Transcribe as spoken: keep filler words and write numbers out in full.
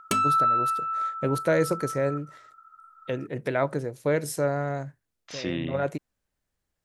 Me gusta, me gusta. Me gusta eso que sea el, el, el pelado que se esfuerza, que no Sí. da